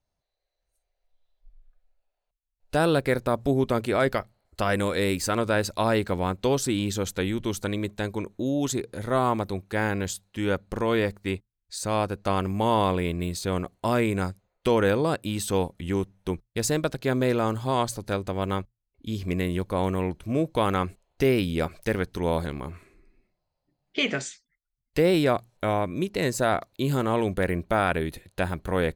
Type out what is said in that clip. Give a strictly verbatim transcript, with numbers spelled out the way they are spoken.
Tällä kertaa puhutaankin aika, tai no ei sanota edes aika, vaan tosi isosta jutusta, nimittäin kun uusi Raamatun käännöstyöprojekti saatetaan maaliin, niin se on aina todella iso juttu. Ja senpä takia meillä on haastateltavana ihminen, joka on ollut mukana. Teija, tervetuloa ohjelmaan. Kiitos. Teija, äh, miten sä ihan alun perin päädyit tähän projektiin?